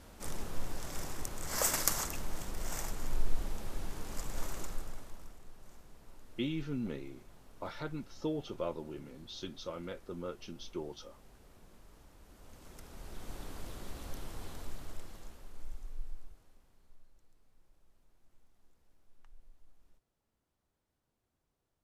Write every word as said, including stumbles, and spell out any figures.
Even me, I hadn't thought of other women since I met the merchant's daughter.